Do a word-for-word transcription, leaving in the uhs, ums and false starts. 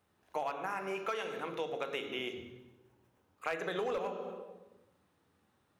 ก่อนหน้านี้ก็ยังเห็นทำตัวปกติดีใครจะไปรู้เหรอว่า